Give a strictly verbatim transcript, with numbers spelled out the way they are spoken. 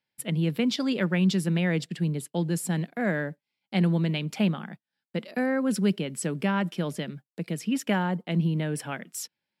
and he eventually arranges a marriage between his oldest son Ur and a woman named Tamar. But Ur was wicked, so God kills him, because he's God and he knows hearts.